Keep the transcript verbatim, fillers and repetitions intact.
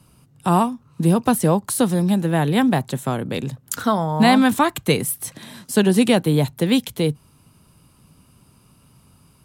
Ja, det hoppas jag också, för de kan inte välja en bättre förebild. Ja. Nej, men faktiskt. Så då tycker jag att det är jätteviktigt